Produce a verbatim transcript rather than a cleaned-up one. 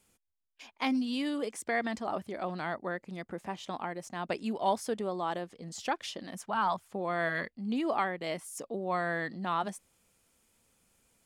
And you experiment a lot with your own artwork and you're a professional artist now, but you also do a lot of instruction as well for new artists or novice